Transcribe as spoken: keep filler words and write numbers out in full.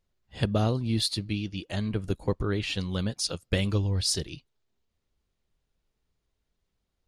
Hebbal used to be the end of the corporation limits of Bangalore city.